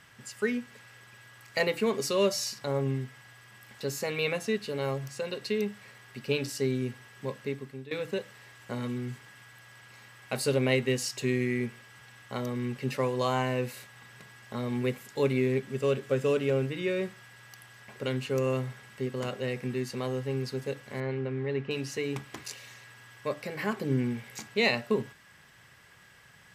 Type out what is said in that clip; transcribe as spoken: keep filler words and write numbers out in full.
It's free. And if you want the source, um, just send me a message and I'll send it to you. Be keen to see what people can do with it. Um, I've sort of made this to um, control live um, with audio, with audio, both audio and video, but I'm sure people out there can do some other things with it, and I'm really keen to see what can happen. Yeah, cool.